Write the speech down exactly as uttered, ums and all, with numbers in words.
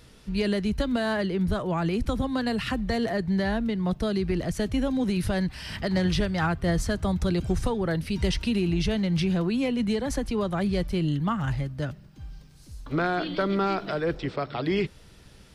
الذي تم الإمضاء عليه تضمن الحد الأدنى من مطالب الأساتذة، مضيفا أن الجامعة ستنطلق فورا في تشكيل لجان جهوية لدراسة وضعية المعاهد. ما تم الاتفاق عليه